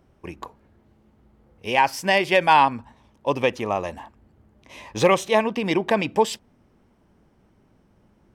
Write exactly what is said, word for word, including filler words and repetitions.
Riku. Jasné, že mám, odvetila Lena. S roztiahnutými rukami pos...